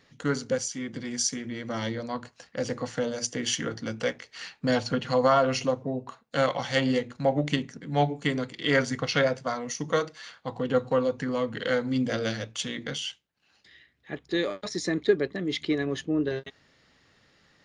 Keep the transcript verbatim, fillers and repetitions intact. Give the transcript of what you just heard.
közbeszéd részévé váljanak ezek a fejlesztési ötletek. Mert hogyha a városlakók, a helyiek magukék, magukénak érzik a saját városukat, akkor gyakorlatilag minden lehetséges. Hát azt hiszem, többet nem is kéne most mondani